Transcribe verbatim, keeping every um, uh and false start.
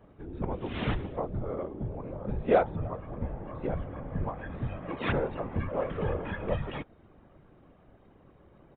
să mă duc să fac un ziar, să fac un ziar mare. Ce s-a întâmplat la sfârșit.